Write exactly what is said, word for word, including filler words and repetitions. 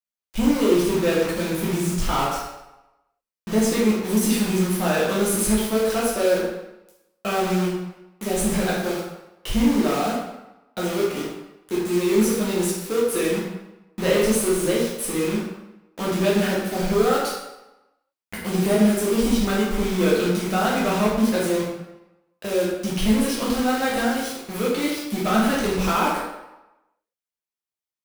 hingerichtet werden können für diese Tat. Deswegen wusste ich von diesem Fall. Und es ist halt voll krass, weil ähm, das sind halt einfach Kinder, also wirklich, der jüngste von denen ist vierzehn, der älteste ist sechzehn und die werden halt verhört und die werden halt so richtig manipuliert und die waren überhaupt nicht, also äh, die kennen sich untereinander gar nicht wirklich, die waren halt im Park